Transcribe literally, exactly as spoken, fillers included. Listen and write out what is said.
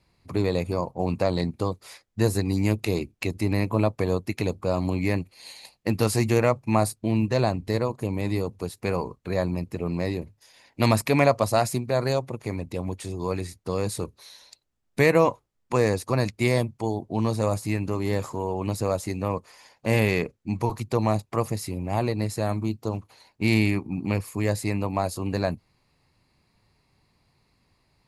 privilegio o un talento desde niño que, que tiene con la pelota y que le pueda muy bien. Entonces yo era más un delantero que medio, pues, pero realmente era un medio. Nomás que me la pasaba siempre arriba porque metía muchos goles y todo eso. Pero, pues, con el tiempo uno se va haciendo viejo, uno se va haciendo eh, un poquito más profesional en ese ámbito y me fui haciendo más un delantero